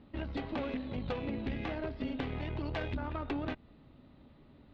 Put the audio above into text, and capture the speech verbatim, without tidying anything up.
Se foi, então me fizeram assim dentro dessa armadura.